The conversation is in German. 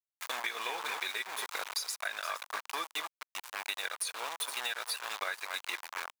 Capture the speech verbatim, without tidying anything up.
Von Biologen belegen sogar, dass es eine Art Kultur gibt, die von Generation zu Generation weitergegeben wird.